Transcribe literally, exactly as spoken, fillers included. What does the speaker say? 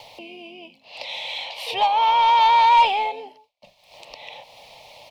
flying